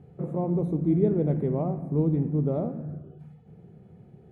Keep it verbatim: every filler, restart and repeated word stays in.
from the superior vena cava flows into the